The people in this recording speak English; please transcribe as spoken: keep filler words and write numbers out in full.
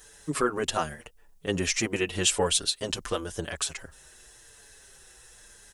Buford retired and distributed his forces into Plymouth and Exeter.